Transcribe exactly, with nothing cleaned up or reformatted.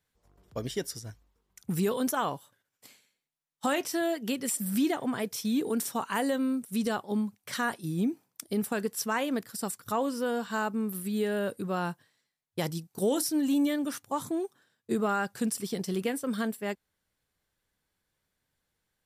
Ich freue mich, hier zu sein. Wir uns auch. Heute geht es wieder um I T und vor allem wieder um K I. In Folge zwei mit Christoph Krause haben wir über ja, die großen Linien gesprochen, über künstliche Intelligenz im Handwerk.